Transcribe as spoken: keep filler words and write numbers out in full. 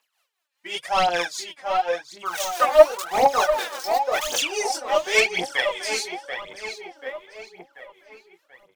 Because, because, for Charlotte Rollins, she's a babyface.